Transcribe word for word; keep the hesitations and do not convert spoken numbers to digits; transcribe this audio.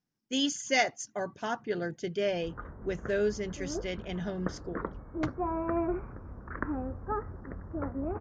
These sets are popular today with those interested in homeschool.